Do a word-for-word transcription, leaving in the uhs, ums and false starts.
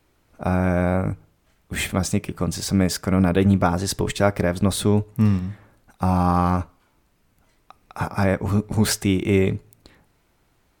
Uh, už vlastně ke konci se mi skoro na denní bázi spouštěla krev z nosu hmm. a, a, a je hustý i